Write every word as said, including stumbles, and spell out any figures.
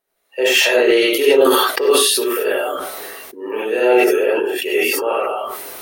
Acḥal ayagi nxeṭṭeb s tuffra, nnuda iduraren bgayet merra.